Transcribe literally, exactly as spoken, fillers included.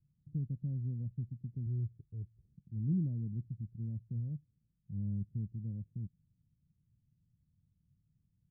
To je taká, že vlastne ty to vieš od no minimálne dvetisíctrinásť, čo je teda vlastne